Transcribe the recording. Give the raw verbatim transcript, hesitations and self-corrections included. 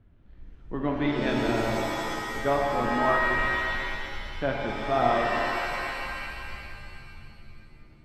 We're going to be in the Gospel of Mark, chapter five.